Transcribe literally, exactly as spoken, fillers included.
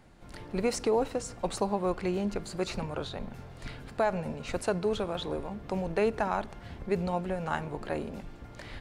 Львівський офіс обслуговує клієнтів в звичному режимі. Впевнені, що це дуже важливо, тому DataArt відновлює найм в Україні.